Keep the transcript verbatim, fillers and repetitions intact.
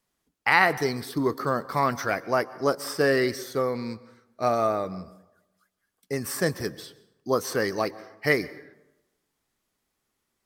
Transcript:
add things to a current contract, like let's say some um, incentives. Let's say like, hey,